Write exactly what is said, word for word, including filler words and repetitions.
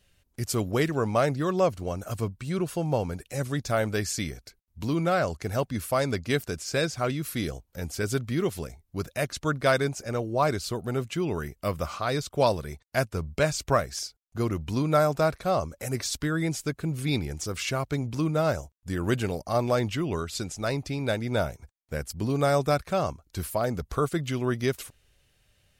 It's a way to remind your loved one of a beautiful moment every time they see it. Blue Nile can help you find the gift that says how you feel and says it beautifully, with expert guidance and a wide assortment of jewelry of the highest quality at the best price. Go to Blue Nile dot com and experience the convenience of shopping Blue Nile, the original online jeweler since nineteen ninety-nine. That's Blue Nile dot com to find the perfect jewelry gift.